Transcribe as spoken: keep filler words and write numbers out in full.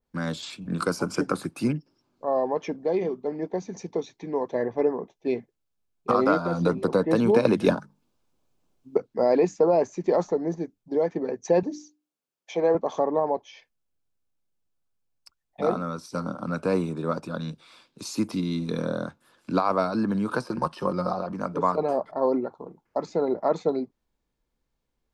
ماشي، نيوكاسل ماتش ستة وستين. اه الماتش الجاي قدام نيوكاسل ستة وستين نقطة، يعني فرق نقطتين. اه، يعني ده ده نيوكاسل لو ده تاني كسبوا وتالت يعني. ب... ما لسه بقى السيتي اصلا نزلت دلوقتي بقت سادس عشان هي متأخر لها ماتش. لا، حلو. انا بس انا انا تايه دلوقتي يعني. السيتي آه، لعب اقل من نيوكاسل ماتش ولا لاعبين قد بص بعض؟ انا هقول لك هقول لك ارسنال ارسنال